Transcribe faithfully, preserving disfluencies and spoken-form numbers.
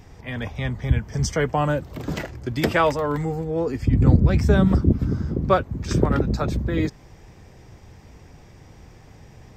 and a hand-painted pinstripe on it. The decals are removable if you don't like them, but just wanted to touch base.